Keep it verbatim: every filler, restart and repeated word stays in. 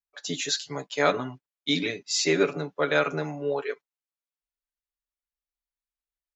Арктическим океаном или Северным полярным морем.